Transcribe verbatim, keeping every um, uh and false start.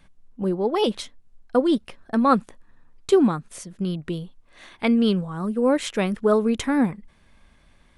We will wait. A week, a month, two months if need be, and meanwhile your strength will return.